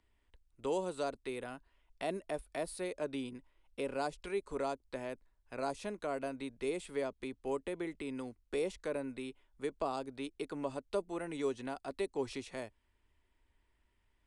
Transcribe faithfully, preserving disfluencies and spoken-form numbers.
ਦੋ ਹਜ਼ਾਰ ਤੇਰਾਂ ਐੱਨ ਐੱਫ ਐੱਸ ਏ ਅਧੀਨ ਇਹ ਰਾਸ਼ਟਰੀ ਖੁਰਾਕ ਤਹਿਤ ਰਾਸ਼ਨ ਕਾਰਡਾਂ ਦੀ ਦੇਸ਼ ਵਿਆਪੀ ਪੋਰਟੇਬਿਲਟੀ ਨੂੰ ਪੇਸ਼ ਕਰਨ ਦੀ ਵਿਭਾਗ ਦੀ ਇੱਕ ਮਹੱਤਵਪੂਰਣ ਯੋਜਨਾ ਅਤੇ ਕੋਸ਼ਿਸ਼ ਹੈ।